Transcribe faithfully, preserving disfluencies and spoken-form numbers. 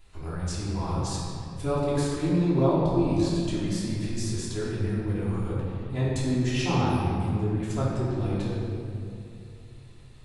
Clarence he was, felt extremely well pleased to receive his sister in her widowhood, and to shine in the reflected light of